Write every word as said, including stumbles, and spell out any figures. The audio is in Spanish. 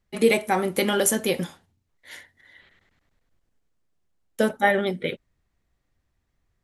Directamente no los atiendo. Totalmente.